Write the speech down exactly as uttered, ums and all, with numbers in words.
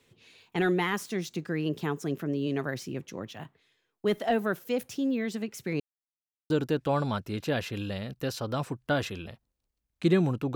and her master's degree in counseling from the University of Georgia. With over fifteen years of experience. जर तें तोंड मातयेचें आशिल्लें तें सदां फुट्टा आशिल्लें. कितें म्हूण तूं